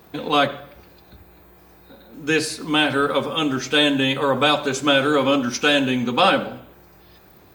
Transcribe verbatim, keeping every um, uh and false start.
like this matter of understanding, or about this matter of understanding the Bible.